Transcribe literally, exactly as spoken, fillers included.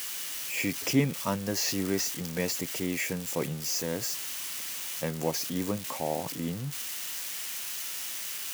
she came under serious investigation for incest and was even called in